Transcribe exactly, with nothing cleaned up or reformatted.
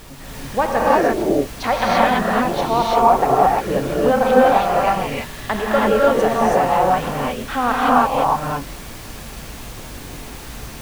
ว่าจะถูกใช้อำนาจรับผิดชอบเฉพาะแต่กฎเกณฑ์เมื่อไม่ได้ได้เนี่ยอันนี้ก็มีเรื่องจะเข้าใจได้ว่าอย่างไรหากหากออกมา